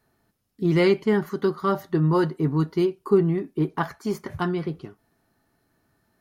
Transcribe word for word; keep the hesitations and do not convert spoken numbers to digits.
Il a été un photographe de mode et beauté connu et artiste américain.